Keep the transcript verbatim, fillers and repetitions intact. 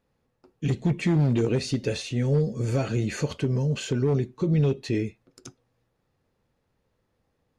Les coutumes de récitation varient fortement selon les communautés.